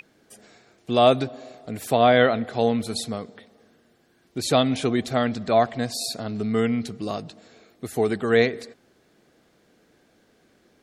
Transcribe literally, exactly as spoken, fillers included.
Blood and fire and columns of smoke. The sun shall be turned to darkness and the moon to blood before the great